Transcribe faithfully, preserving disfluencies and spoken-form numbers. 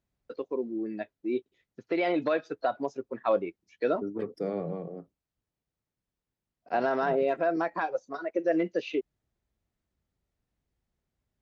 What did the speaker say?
تخرج وانك ايه تستري يعني الفايبس بتاعت مصر تكون حواليك، مش كده؟ بالظبط، اه اه انا مع اه. يعني فاهم معاك حق، بس معنى كده ان انت الشيء